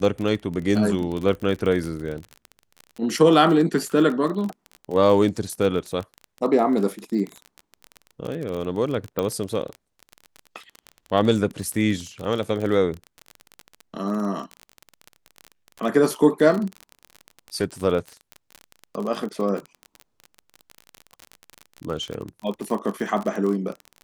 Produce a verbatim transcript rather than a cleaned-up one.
دارك نايت وبيجنز ايوه ودارك نايت رايزز يعني. ومش هو اللي عامل انترستيلر برضه؟ واو انترستيلر صح. طب يا عم ده في كتير. ايوه انا بقول لك انت بس مسقط. وعامل ذا برستيج، عامل افلام حلوه قوي. اه انا كده سكور كام؟ ستة ثلاثة. طب اخر سؤال ماشي يا عم. اقعد تفكر فيه حبة حلوين بقى.